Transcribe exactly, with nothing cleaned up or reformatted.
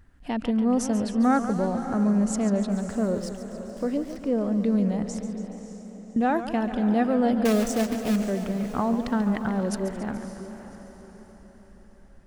Captain Wilson was remarkable among the sailors on the coast for his skill in doing this, and our captain never let go a second anchor during all the time that I was with him.